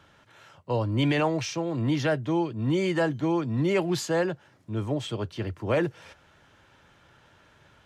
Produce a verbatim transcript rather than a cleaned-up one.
Or, ni Mélenchon, ni Jadot, ni Hidalgo, ni Roussel ne vont se retirer pour elle.